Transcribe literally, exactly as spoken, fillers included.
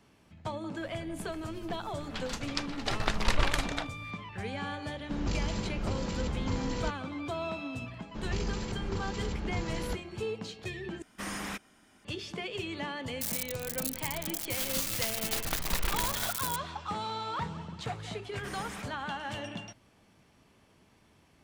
Oldu en sonunda oldu bim bam bom. Rüyalarım gerçek oldu bim bam bom. Duyduk duymadık demesin hiç kimse. İşte ilan ediyorum herkese. Oh oh oh, çok şükür dostlar.